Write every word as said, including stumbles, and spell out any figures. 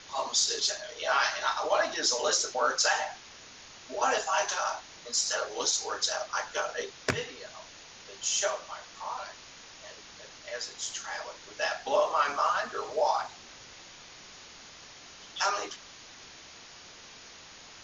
postage. You know, and I, what I get is a list of where it's at. What if I got, instead of a list of where it's at, I got a video that showed my product and, and as it's traveling? Would that blow my mind or what? How many